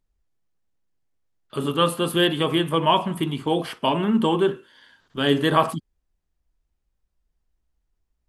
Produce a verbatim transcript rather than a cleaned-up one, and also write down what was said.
Also das, das werde ich auf jeden Fall machen, finde ich hochspannend, oder? Weil der hat sich